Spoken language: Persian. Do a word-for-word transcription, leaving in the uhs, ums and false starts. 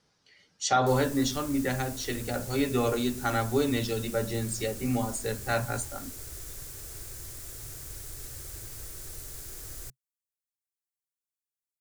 شواهد نشان می‌دهد شرکت‌های دارای تنوع نژادی و جنسیتی مؤثرتر هستند.